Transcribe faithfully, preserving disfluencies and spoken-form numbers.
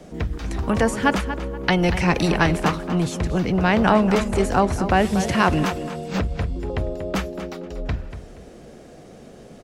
Und das hat eine K I einfach nicht. Und in meinen Augen wird sie es auch so bald nicht haben.